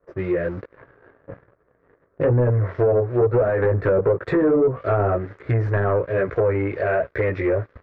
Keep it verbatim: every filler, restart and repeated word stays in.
the end. And then we'll we'll dive into book two. Um, he's now an employee at Pangea,